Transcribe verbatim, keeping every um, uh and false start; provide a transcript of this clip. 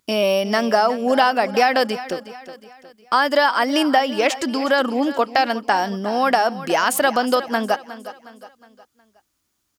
ಏ ನಂಗ ಊರಾಗ ಅಡ್ಯಾಡೋದಿತ್ತು, ಆದ್ರ ಅಲ್ಲಿಂದ ಎಷ್ಟ್ ದೂರ ರೂಮ್ ಕೊಟ್ಟಾರಂತ ನೋಡ ಬ್ಯಾಸ್ರ ಬಂದೋತ್ ನಂಗ.